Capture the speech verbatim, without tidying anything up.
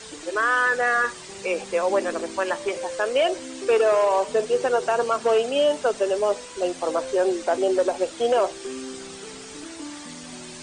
de semana, este, o bueno, lo que fue en las fiestas también, pero se empieza a notar más movimiento, tenemos la información también de los vecinos